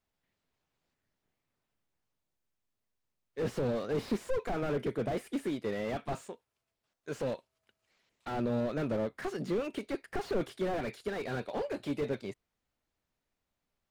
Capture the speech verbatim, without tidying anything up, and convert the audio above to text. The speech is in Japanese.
え、そう、え疾走感のある曲大好きすぎてね、やっぱそ、そう、あの、なんだろう、歌詞、自分結局歌詞を聴きながら聴けない、あ、なんか音楽聴いてるときに、